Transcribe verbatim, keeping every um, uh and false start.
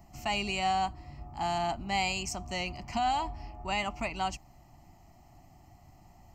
failure uh, may something occur when operating large